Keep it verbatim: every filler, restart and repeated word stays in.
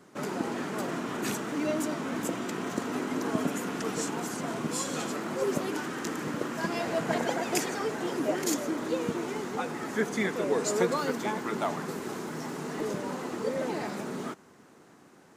fifteen at the worst, ten to fifteen, put it that way.